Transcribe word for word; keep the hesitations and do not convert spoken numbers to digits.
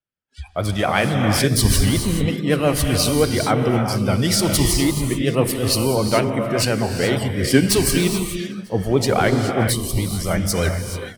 Also die einen sind zufrieden mit ihrer Frisur, die anderen sind dann nicht so zufrieden mit ihrer Frisur und dann gibt es ja noch welche, die sind zufrieden, obwohl sie eigentlich unzufrieden sein sollten.